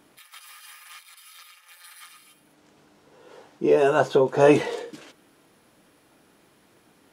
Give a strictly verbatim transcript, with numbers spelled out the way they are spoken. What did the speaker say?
Yeah, that's okay.